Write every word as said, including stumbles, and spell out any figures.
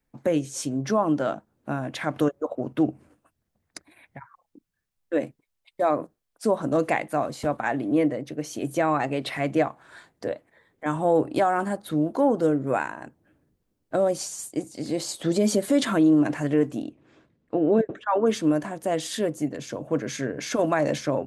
倍形状的，呃，差不多一个弧度。对，需要做很多改造，需要把里面的这个斜胶啊给拆掉，对，然后要让它足够的软，因为鞋这足尖鞋非常硬嘛，它的这个底，我我也不知道为什么它在设计的时候或者是售卖的时候